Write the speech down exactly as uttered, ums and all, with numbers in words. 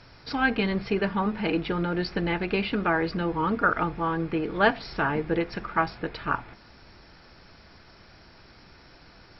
Log in and see the home page. You'll notice the navigation bar is no longer along the left side, but it's across the top.